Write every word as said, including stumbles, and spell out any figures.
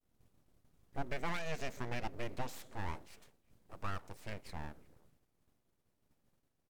It would be very easy for me to be discouraged about the future.